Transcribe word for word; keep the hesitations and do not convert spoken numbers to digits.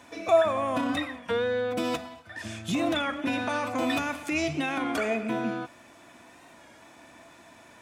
Oh, you knock me off of my feet now, baby.